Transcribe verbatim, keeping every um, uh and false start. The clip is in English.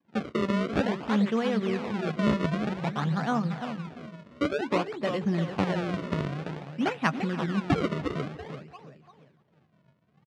to enjoy a read on her own. A book that isn't as may have to move in.